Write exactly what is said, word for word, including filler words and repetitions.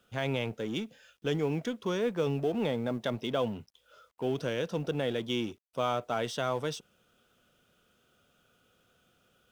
hai nghìn tỷ, lợi nhuận trước thuế gần bốn nghìn năm trăm tỷ đồng. Cụ thể thông tin này là gì và tại sao vé số